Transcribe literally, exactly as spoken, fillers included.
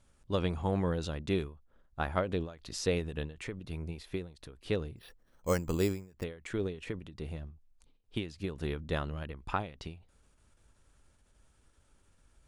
Loving Homer as I do, I hardly like to say that in attributing these feelings to Achilles, or in believing that they are truly attributed to him, he is guilty of downright impiety.